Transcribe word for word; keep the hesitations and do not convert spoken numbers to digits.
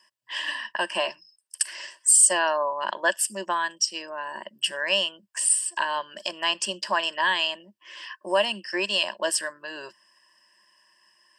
Okay, so uh, let's move on to uh, drinks. Um, in nineteen twenty-nine, what ingredient was removed?